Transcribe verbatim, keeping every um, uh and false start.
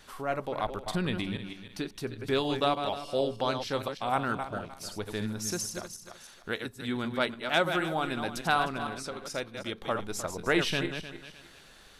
incredible opportunity to, to build up a whole bunch of honor points within the system. Right? It's, you invite everyone in the town, and they're so excited to be a part of the celebration.